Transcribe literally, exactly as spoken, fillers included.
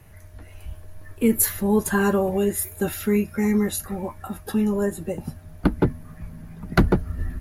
Its full title was The Free Grammar School of Queen Elizabeth.